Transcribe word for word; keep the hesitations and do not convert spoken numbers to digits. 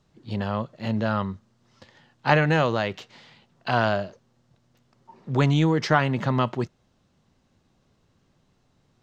you know? And um, I don't know, like, uh, when you were trying to come up with